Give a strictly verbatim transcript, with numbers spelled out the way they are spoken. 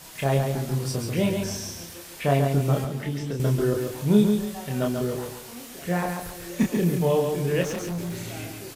trying to do some drinks, trying to not increase the number of meat and number of crap involved in the recipe.